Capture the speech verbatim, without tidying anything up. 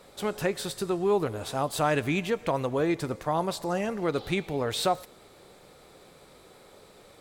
It takes us to the wilderness outside of Egypt on the way to the promised land where the people are suffering.